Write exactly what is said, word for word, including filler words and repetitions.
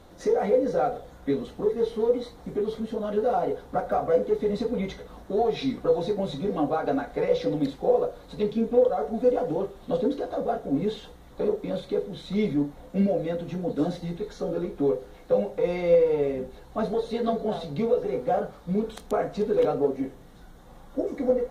será realizada pelos professores e pelos funcionários da área, para acabar a interferência política. Hoje, para você conseguir uma vaga na creche ou numa escola, você tem que implorar com o vereador. Nós temos que acabar com isso. Então eu penso que é possível um momento de mudança e de reflexão do eleitor. Então, é... Mas você não conseguiu agregar muitos partidos, delegado Valdir. Como que eu vou